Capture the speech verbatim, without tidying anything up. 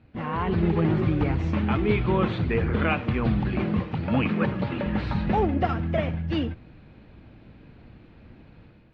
Muy buenos días. Amigos de Radio Ombligo, muy buenos días. Un, dos, tres y...